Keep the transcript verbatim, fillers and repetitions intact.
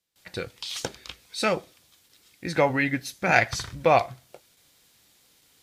So he's got really good specs, but